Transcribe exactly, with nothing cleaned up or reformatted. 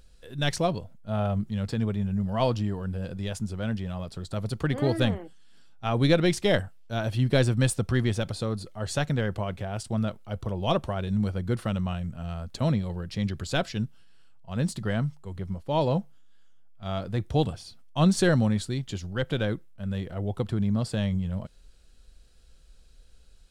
next level. Um, you know, to anybody into numerology or into the essence of energy and all that sort of stuff. It's a pretty cool mm. thing. Uh, we got a big scare. Uh, if you guys have missed the previous episodes, our secondary podcast, one that I put a lot of pride in with a good friend of mine, uh, Tony, over at Change Your Perception on Instagram. Go give him a follow. Uh, they pulled us unceremoniously, just ripped it out. And they, I woke up to an email saying, you know,